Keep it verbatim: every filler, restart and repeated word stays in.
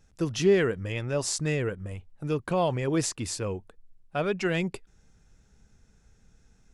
They'll jeer at me and they'll sneer at me, and they'll call me a whiskey soak. Have a drink?